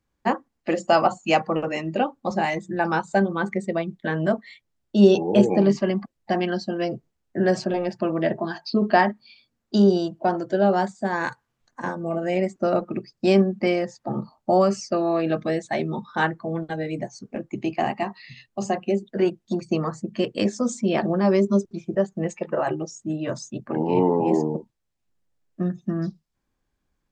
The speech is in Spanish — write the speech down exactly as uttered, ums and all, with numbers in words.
pero está vacía por dentro, o sea, es la masa nomás que se va inflando. Y esto le Oh, suelen, también lo suelen, lo suelen espolvorear con azúcar. Y cuando tú lo vas a, a morder, es todo crujiente, esponjoso, y lo puedes ahí mojar con una bebida súper típica de acá. O sea que es riquísimo. Así que eso sí, alguna vez nos visitas, tienes que probarlo sí o sí, porque es... oh. Ujú.